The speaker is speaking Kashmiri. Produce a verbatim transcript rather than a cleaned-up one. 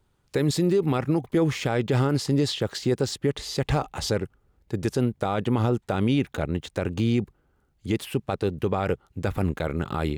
تٔمۍ سٕنٛدِ مرنُک پیوٚو شاہ جہاں سٕنٛدِس شخصیتَس پٮ۪ٹھ سٮ۪ٹھاہ اثر تہٕ دِژٕن تاج محل تعمیٖر کرنٕچ ترغیب، ییٚتہِ سُہ پتہٕ دُبارٕ دفن کرنہٕ آیہِ۔